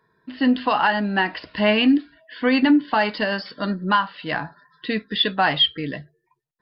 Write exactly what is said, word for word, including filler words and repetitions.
sind vor allem Max Payne, Freedom Fighters und Mafia typische Beispiele.